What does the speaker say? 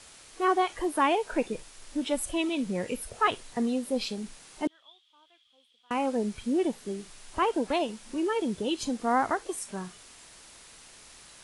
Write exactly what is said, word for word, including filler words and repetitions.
Now that Keziah Cricket, who just came in here, is quite a musician, and her old father plays the violin beautifully. By the way, we might engage him for our orchestra.